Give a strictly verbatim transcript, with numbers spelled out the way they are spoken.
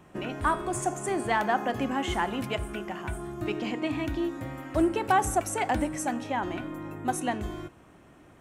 ने आपको सबसे ज्यादा प्रतिभाशाली व्यक्ति कहा। वे कहते हैं कि उनके पास सबसे अधिक संख्या में मसलन